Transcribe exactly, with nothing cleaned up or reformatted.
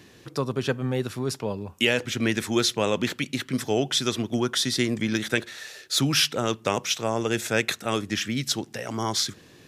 Oder bist du eben mehr der Fußballer? Ja, ich bin schon mehr der Fußballer. Aber ich bin, ich bin froh gewesen, dass wir gut waren, weil ich denke, sonst auch der Abstrahlereffekt auch in der Schweiz, wo dermassen